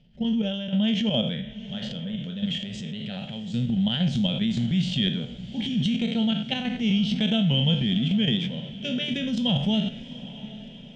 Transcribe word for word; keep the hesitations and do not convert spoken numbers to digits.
quando ela era mais jovem, mas também podemos perceber que ela está usando mais uma vez um vestido, o que indica que é uma característica da mama deles mesmo. Também vemos uma foto